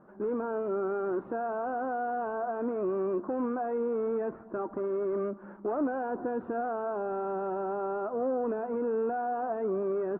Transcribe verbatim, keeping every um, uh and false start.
لمن شاء منكم أن يستقيم وما تشاءون إلا أن